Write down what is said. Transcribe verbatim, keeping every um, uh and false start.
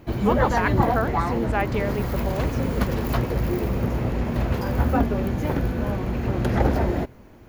I'll go back to her as soon as I dare leave the board.